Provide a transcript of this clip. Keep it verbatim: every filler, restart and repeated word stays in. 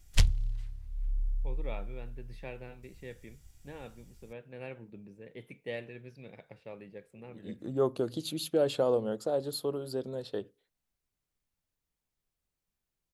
Olur abi, ben de dışarıdan bir şey yapayım. Ne yapayım bu sefer? Neler buldun bize? Etik değerlerimizi mi aşağılayacaksın? Ne yapacaksın? Yok yok, hiç hiçbir aşağılama yok. Sadece soru üzerine şey.